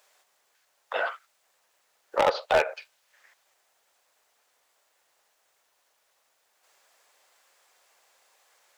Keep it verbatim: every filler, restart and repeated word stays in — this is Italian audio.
Aspetta.